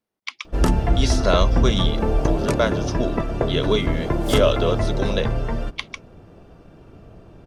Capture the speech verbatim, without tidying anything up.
伊斯兰会议主事办事处也位于耶尔德兹宫内。